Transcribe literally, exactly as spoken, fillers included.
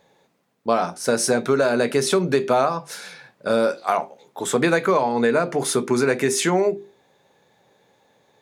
Voilà, ça c'est un peu la, la question de départ. Euh, alors, qu'on soit bien d'accord, on est là pour se poser la question,